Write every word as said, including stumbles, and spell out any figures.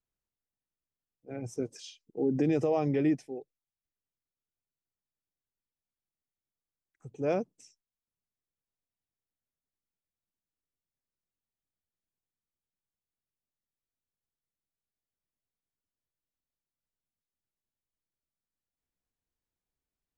يا ساتر، والدنيا طبعا جليد فوق. طلعت.